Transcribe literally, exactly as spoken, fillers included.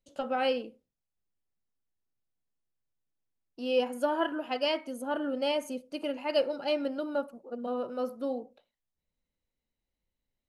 مش طبيعية. يظهر له حاجات، يظهر له ناس، يفتكر الحاجة، يقوم قايم من النوم مف- م- مصدوم.